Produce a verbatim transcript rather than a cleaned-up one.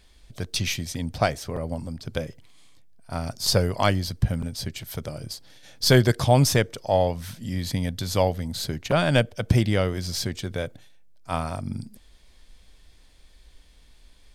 the tissues in place where I want them to be. Uh, so I use a permanent suture for those. So the concept of using a dissolving suture, and a, a P D O is a suture that um,